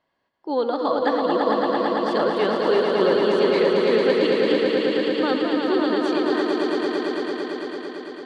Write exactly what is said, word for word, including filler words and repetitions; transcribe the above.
过了好大一会儿，小娟恢复了一些神智和体力，慢慢坐了起来。